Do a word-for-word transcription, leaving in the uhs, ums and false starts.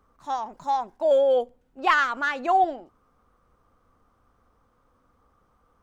ของของกูอย่ามายุ่ง